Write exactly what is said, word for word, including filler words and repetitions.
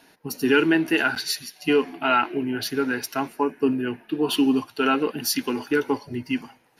Posteriormente asistió a la Universidad de Stanford, donde obtuvo su doctorado en psicología cognitiva.